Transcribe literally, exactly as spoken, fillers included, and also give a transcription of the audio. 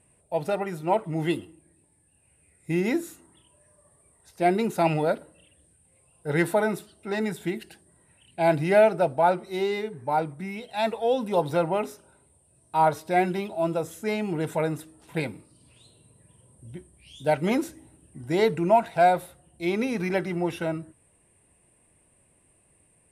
observer is not moving. He is standing somewhere. Reference plane is fixed, and here the bulb A, bulb B, and all the observers are standing on the same reference frame. That means they do not have any relative motion